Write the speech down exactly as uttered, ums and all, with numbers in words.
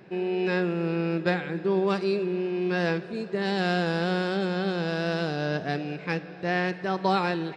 بعد وإما فداء حتى تضع